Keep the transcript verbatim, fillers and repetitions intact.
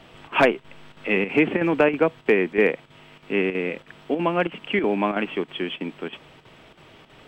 はい、えー、平成の大合併で、えー、大曲市旧大曲市を中心とし